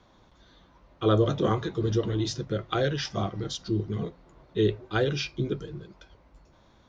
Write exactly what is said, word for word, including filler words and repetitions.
Ha lavorato anche come giornalista per Irish Farmers Journal e Irish Independent.